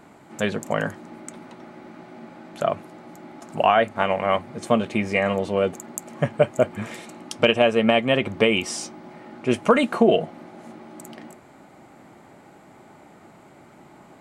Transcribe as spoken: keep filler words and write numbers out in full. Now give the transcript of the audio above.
laser pointer. So, why? I don't know. It's fun to tease the animals with. But it has a magnetic base, which is pretty cool.